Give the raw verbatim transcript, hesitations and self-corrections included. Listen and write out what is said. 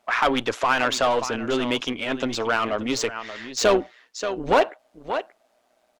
how we define ourselves and really making anthems around our music. So, so what what